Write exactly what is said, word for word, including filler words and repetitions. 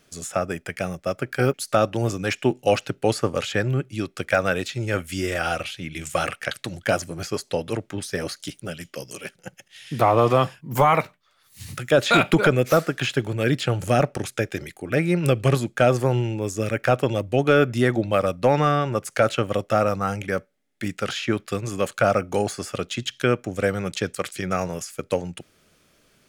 засада и така нататък. Става дума за нещо още по-съвършено и от така наречения ви ей ар или вар, както му казваме с Тодор по-селски, нали, Тодоре? Да, да, да. Вар. Така че от тук нататък ще го наричам вар, простете ми, колеги. Набързо казвам за ръката на Бога, Диего Марадона надскача вратаря на Англия Питър Шилтън, за да вкара гол с ръчичка по време на четвъртфинал на световното